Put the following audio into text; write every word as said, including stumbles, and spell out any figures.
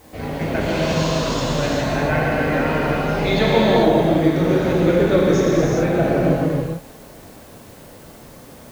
Y yo como director de fotografía tengo que decir que las tres,